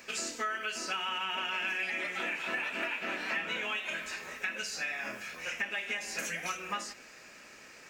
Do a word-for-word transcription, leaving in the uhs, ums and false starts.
The spermicide and the ointment and the salve, and I guess everyone must